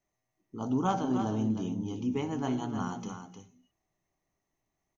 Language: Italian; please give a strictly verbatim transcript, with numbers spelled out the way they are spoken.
La durata della vendemmia dipende dalle annate.